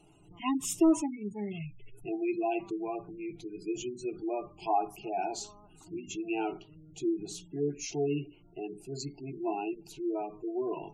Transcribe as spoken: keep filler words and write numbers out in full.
and still very inverted. And we'd like to welcome you to the Visions of Love podcast, reaching out to the spiritually and physically blind throughout the world.